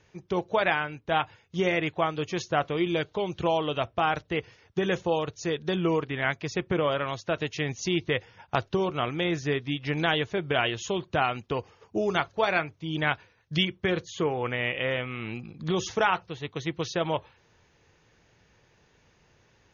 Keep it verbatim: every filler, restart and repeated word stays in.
quaranta ieri, quando c'è stato il controllo da parte delle forze dell'ordine, anche se però erano state censite attorno al mese di gennaio-febbraio soltanto una quarantina di persone. Ehm, lo sfratto, se così possiamo